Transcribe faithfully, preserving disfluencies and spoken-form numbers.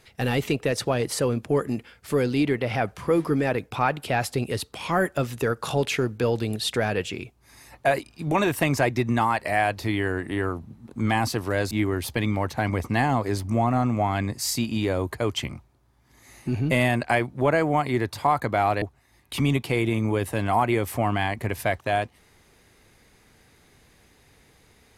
And I think that's why it's so important for a leader to have programmatic podcasting as part of their culture building strategy. Uh, one of the things I did not add to your, your massive res you are spending more time with now is one-on-one C E O coaching. Mm-hmm. And I, what I want you to talk about, is communicating with an audio format could affect that.